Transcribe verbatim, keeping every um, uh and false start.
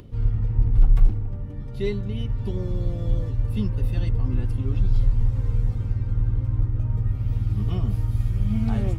Quel est ton film préféré parmi la trilogie? Mmh. Mmh. Ah,